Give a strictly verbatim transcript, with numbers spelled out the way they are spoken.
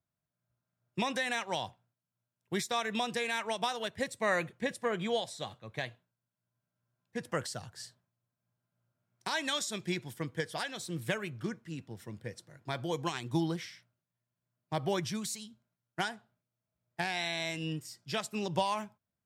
Monday Night Raw. We started Monday Night Raw. By the way, Pittsburgh, Pittsburgh, you all suck, okay? Pittsburgh sucks. I know some people from Pittsburgh. I know some very good people from Pittsburgh. My boy Brian Ghoulish. My boy Juicy, right? And Justin LeBar.